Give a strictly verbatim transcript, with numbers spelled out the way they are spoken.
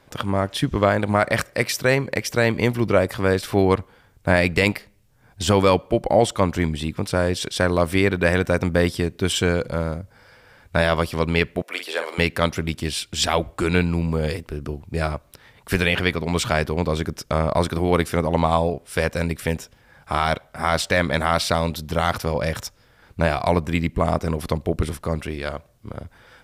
gemaakt, super weinig, maar echt extreem, extreem invloedrijk geweest voor, nou ja, ik denk, zowel pop als country muziek. Want zij, zij laveerde de hele tijd een beetje tussen, uh, nou ja, wat je wat meer popliedjes en wat meer country liedjes zou kunnen noemen. Ik bedoel, ja, ik vind het een ingewikkeld onderscheid, hoor. Want als ik het, uh, als ik het hoor, ik vind het allemaal vet en ik vind haar, haar stem en haar sound draagt wel echt, nou ja, alle drie die platen. En of het dan pop is of country, ja, uh,